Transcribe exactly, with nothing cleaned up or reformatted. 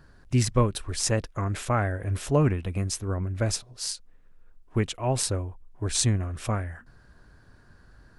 These boats were set on fire and floated against the Roman vessels, which also were soon on fire.